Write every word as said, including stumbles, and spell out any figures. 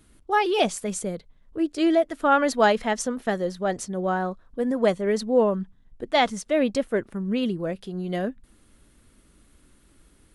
"Why, yes," they said. "We do let the farmer's wife have some feathers once in a while when the weather is warm, but that is very different from really working, you know."